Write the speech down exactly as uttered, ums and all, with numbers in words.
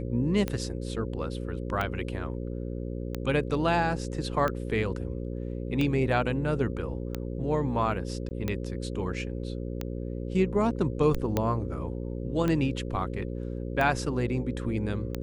magnificent surplus for his private account. But at the last his heart failed him, and he made out another bill, more modest in its extortions. He had brought them both along, though, one in each pocket, vacillating between them